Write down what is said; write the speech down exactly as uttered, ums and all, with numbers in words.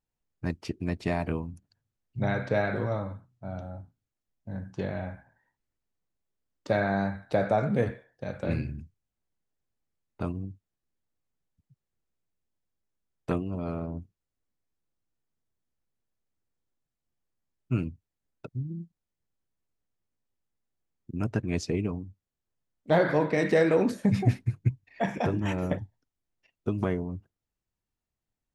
Na, na cha đúng. Na tra đúng không? À, na tra, tra, tra tấn đi, tra Ừ. tấn. Tấn. Tấn. ờ, ừ. Tấn. Nó tên nghệ sĩ luôn. Đó, ok chơi luôn. Tấn. ờ, Tấn Bèo.